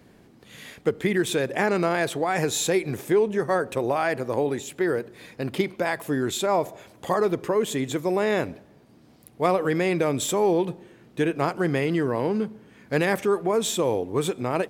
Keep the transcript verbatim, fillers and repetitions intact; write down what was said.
But Peter said, Ananias, why has Satan filled your heart to lie to the Holy Spirit and keep back for yourself part of the proceeds of the land? While it remained unsold, did it not remain your own? And after it was sold, was it not